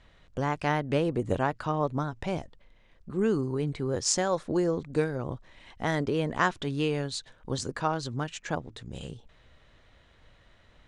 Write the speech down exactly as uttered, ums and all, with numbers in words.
black-eyed baby that I called my pet grew into a self-willed girl, and in after years was the cause of much trouble to me.